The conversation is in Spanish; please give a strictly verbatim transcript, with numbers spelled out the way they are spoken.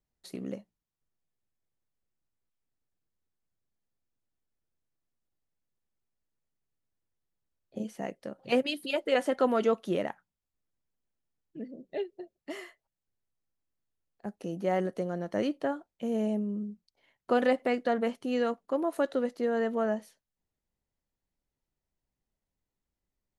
posible. Exacto. Es mi fiesta y va a ser como yo quiera. Ok, ya lo tengo anotadito. Em, con respecto al vestido, ¿cómo fue tu vestido de bodas?